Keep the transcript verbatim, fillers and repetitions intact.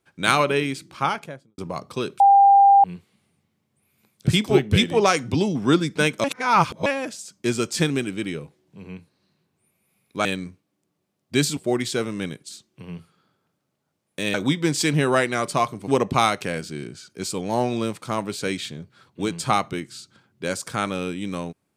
Nowadays, podcasting is about clips. Mm. People clickbaity. People like Blue really think a podcast is a ten minute video. Mm-hmm. Like, and this is forty-seven minutes. Mm-hmm. And like, we've been sitting here right now talking for what a podcast is. It's a long length conversation with mm-hmm. topics that's kind of, you know,